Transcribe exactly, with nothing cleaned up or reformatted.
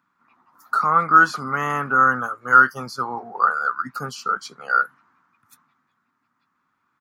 Congressman during the American Civil War and the Reconstruction era.